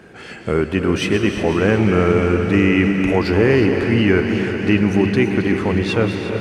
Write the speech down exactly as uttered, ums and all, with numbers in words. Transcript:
Euh, des dossiers, des problèmes, euh, des projets et puis euh, des nouveautés que les fournisseurs